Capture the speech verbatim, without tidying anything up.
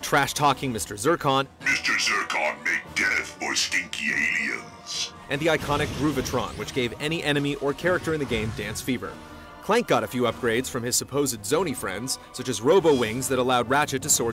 trash-talking Mister Zircon, Mister Zircon make death or stinky aliens, and the iconic Groovatron, which gave any enemy or character in the game dance fever. Clank got a few upgrades from his supposed Zony friends, such as Robo Wings that allowed Ratchet to soar